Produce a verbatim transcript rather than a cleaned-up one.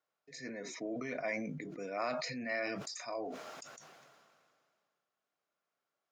seltene Vogel ein gebratener Pfau.